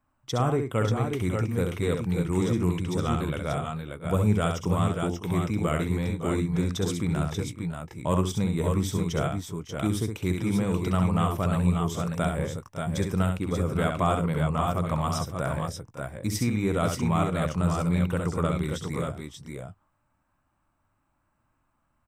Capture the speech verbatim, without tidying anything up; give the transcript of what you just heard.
चार एकड़ में खेती करके अपनी रोजी रोटी चलाने लगा। वहीं राजकुमार को खेती बाड़ी में कोई दिलचस्पी ना थी और उसने यह भी सोचा कि उसे खेती में उतना मुनाफा नहीं हो सकता है जितना कि वह व्यापार में मुनाफा कमा सकता है। इसीलिए राजकुमार ने अपना जमीन का टुकड़ा बेच दिया।